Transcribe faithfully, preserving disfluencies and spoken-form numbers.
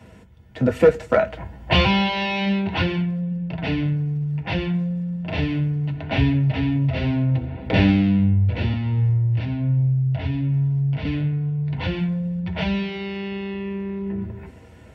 to the fifth fret.